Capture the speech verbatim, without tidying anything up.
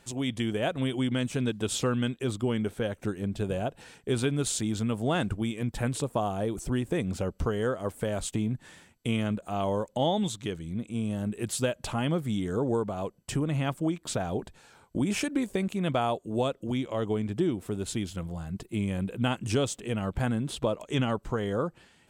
As we do that, and we, we mentioned that discernment is going to factor into that, is in the season of Lent. We intensify three things: our prayer, our fasting, and our almsgiving. And it's that time of year, we're about two and a half weeks out. We should be thinking about what we are going to do for the season of Lent, and not just in our penance, but in our prayer